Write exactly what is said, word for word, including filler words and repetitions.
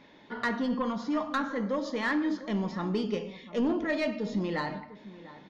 a quien conoció hace doce años en Mozambique, en un proyecto similar.